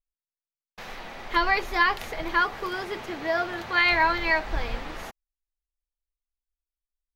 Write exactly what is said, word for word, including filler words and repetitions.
How are socks and how cool is it to build and fly our own airplanes?